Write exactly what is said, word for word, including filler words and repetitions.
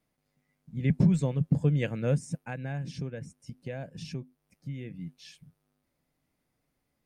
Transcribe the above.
Il épouse en premières noces Anna Scholastica Chodkiewicz.